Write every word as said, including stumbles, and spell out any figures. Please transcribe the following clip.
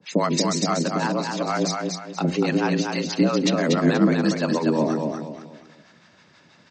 forms inside the battle stars of the United States military. Remember, Mister Balor.